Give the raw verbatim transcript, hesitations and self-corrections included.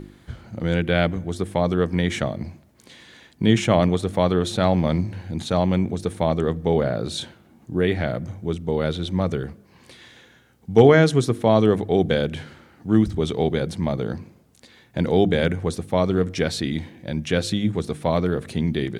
Amminadab was the father of Nahshon. Nahshon was the father of Salmon, and Salmon was the father of Boaz. Rahab was Boaz's mother. Boaz was the father of Obed. Ruth was Obed's mother. And Obed was the father of Jesse, and Jesse was the father of King David.